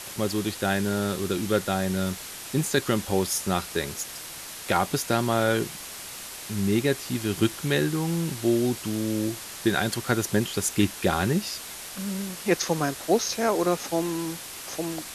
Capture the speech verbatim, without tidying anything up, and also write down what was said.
mal so durch deine oder über deine Instagram-Posts nachdenkst, gab es da mal negative Rückmeldungen, wo du den Eindruck hattest, Mensch, das geht gar nicht? Jetzt von meinem Post her oder vom, vom